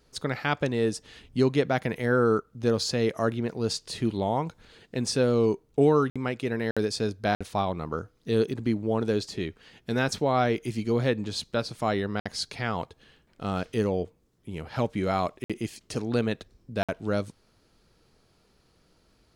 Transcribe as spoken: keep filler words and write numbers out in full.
What's going to happen is you'll get back an error that'll say argument list too long. And so, or you might get an error that says bad file number. It'll, it'll be one of those two. And that's why if you go ahead and just specify your max count, uh, it'll, you know, help you out if to limit that rev